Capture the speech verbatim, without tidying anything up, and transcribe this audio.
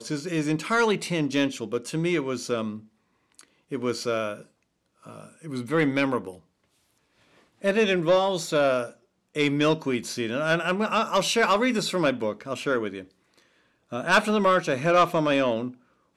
is, is entirely tangential, but to me it was um, it was uh, uh, it was very memorable, and it involves uh, a milkweed seed. And I'm, I'll share. I'll read this from my book. I'll share it with you. Uh, after the march, I head off on my own,